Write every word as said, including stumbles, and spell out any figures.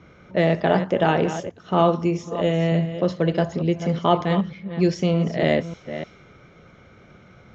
uh, characterize how this uh, phosphoric acid leaching happen using uh,